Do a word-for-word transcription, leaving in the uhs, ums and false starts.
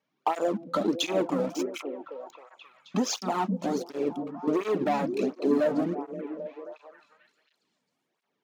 Arab geography. This map was made way back in eleven